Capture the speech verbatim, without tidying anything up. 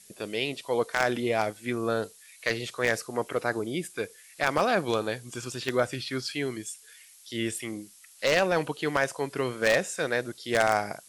também, de colocar ali a vilã que a gente conhece como a protagonista, é a Malévola, né? Não sei se você chegou a assistir os filmes. Que, assim, ela é um pouquinho mais controversa, né, do que a,